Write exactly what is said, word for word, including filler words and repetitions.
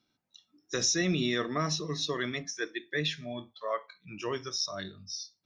The same year, Mass also remixed the Depeche Mode track "Enjoy the Silence".